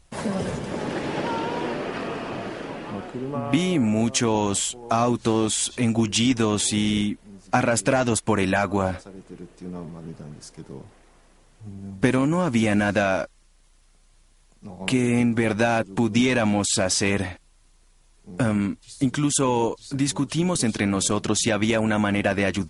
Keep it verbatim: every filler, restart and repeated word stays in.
Vi muchos autos engullidos y arrastrados por el agua, pero no había nada que en verdad pudiéramos hacer. Um, incluso discutimos entre nosotros si había una manera de ayudar.